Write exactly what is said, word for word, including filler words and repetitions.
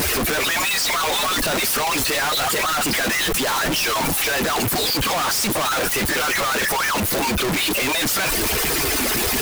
per l'ennesima volta di fronte alla tematica del viaggio, cioè da un punto A si parte per arrivare poi a un punto B, e nel frattempo